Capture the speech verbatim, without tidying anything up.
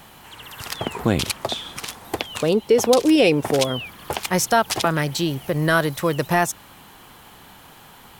Quaint. Quaint is what we aim for. I stopped by my Jeep and nodded toward the past.